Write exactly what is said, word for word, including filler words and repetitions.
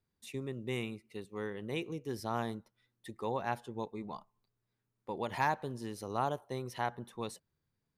human beings because we're innately designed to go after what we want. But what happens is a lot of things happen to us